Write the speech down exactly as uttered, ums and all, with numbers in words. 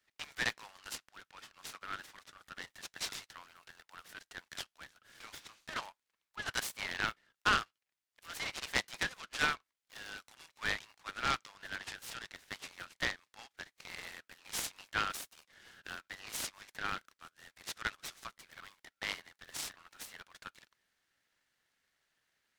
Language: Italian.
in Velecon, seppure poi sul nostro canale fortunatamente spesso si trovino delle buone offerte anche su quello. Giusto. Però quella tastiera ha una serie di difetti che avevo già eh, comunque inquadrato nella recensione che feci al tempo, perché bellissimi i tasti, eh, bellissimo il trackpad, vi riscorrendo che sono fatti veramente bene per essere una tastiera portatile.